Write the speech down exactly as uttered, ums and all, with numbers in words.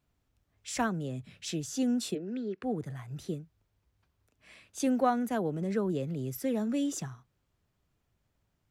上面是星群密布的蓝天。星光在我们的肉眼里虽然微小，